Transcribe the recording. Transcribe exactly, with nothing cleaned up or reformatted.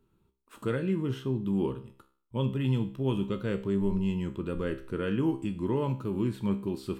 В короли вышел дворник. Он принял позу, какая, по его мнению, подобает королю, и громко высморкался в